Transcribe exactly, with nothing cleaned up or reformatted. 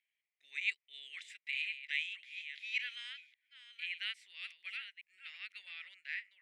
कोई ओट्स ते दही गी कीर लाग एदा स्वाद बड़ा नागवार होंदा है।